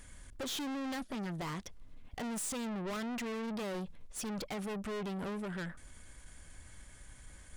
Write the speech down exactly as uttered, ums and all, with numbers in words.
But she knew nothing of that, and the same one dreary day seemed ever brooding over her.